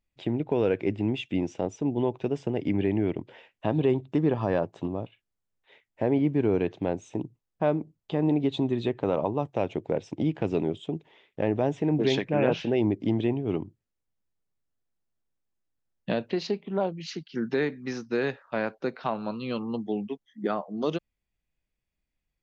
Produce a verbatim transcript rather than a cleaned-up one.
Kimlik olarak edinmiş bir insansın. Bu noktada sana imreniyorum. Hem renkli bir hayatın var, hem iyi bir öğretmensin, hem kendini geçindirecek kadar Allah daha çok versin. İyi kazanıyorsun. Yani ben senin bu renkli hayatına Teşekkürler. im- imreniyorum. Yani teşekkürler, bir şekilde biz de hayatta kalmanın yolunu bulduk. Ya umarım